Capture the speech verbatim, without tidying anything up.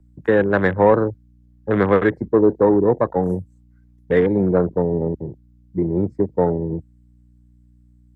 que es la mejor, el mejor equipo de toda Europa, con Bellingham, con Vinicius, con